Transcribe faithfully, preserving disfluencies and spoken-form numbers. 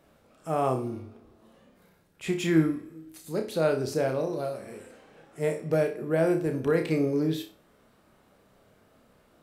Um, Choo Choo flips out of the saddle, uh, but rather than breaking loose